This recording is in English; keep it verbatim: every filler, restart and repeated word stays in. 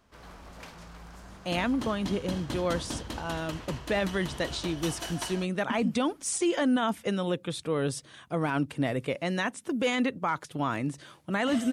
am going to endorse um, a beverage that she was consuming that I don't see enough in the liquor stores around Connecticut, and that's the Bandit boxed wines. When I lived in